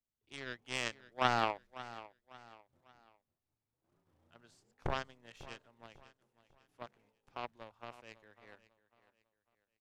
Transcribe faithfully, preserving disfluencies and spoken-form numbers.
Here again. Wow. Wow. Wow. Wow. I'm just climbing this shit. I'm like fucking Pablo Huffaker here.